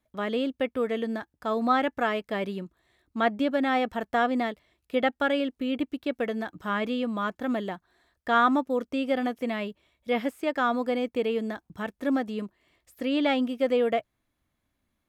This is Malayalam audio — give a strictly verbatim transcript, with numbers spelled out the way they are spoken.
വലയിൽപ്പെട്ടുഴലുന്ന കൗമാരപ്രായക്കാരിയും മദ്യപനായ ഭർത്താവിനാൽ കിടപ്പറയിൽ പീഡിപ്പിക്കപ്പെടുന്ന ഭാര്യയും മാത്രമല്ല, കാമപൂർത്തീകരണത്തിനായി രഹസ്യകാമുകനെ തിരയുന്ന ഭർതൃമതിയും സ്ത്രീലൈംഗികതയുടെ